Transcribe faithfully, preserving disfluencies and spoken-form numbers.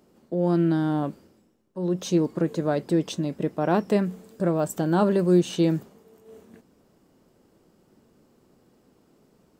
он получил противоотечные препараты, кровоостанавливающие.